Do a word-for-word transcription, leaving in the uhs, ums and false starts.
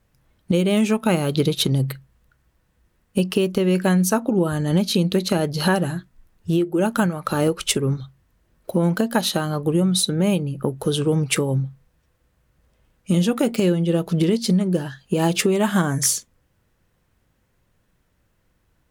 reero enjoka yagira ekiniga eketebeekanisa kurwana n'ekintu ekyagihara yigura akanwa kaayo kukiruma kwonka ekashanga guri omusumeeni ogukozirwe omu kyoma. Enjoka ekeyongyera kugira ekiniga yacwera ahansi.